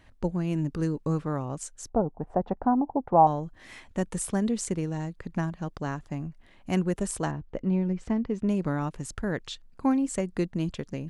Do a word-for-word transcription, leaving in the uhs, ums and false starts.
boy in the blue overalls spoke with such a comical drawl that the slender city lad could not help laughing, and with a slap that nearly sent his neighbor off his perch, Corny said good-naturedly,